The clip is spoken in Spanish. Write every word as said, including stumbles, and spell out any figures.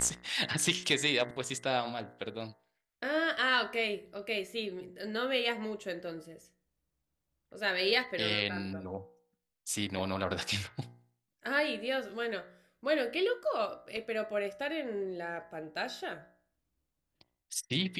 Sí, así que sí, ah, pues sí estaba mal, perdón. Ah, ah, ok, ok, sí. No veías mucho entonces. O sea, veías, pero no Eh, tanto. no. Sí, no, no, la verdad que no. Ay, Dios, bueno. Bueno, qué loco, eh, pero por estar en la pantalla. Sí,